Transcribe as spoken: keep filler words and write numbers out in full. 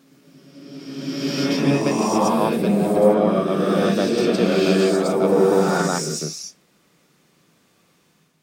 Often more effective measures of prophylaxis.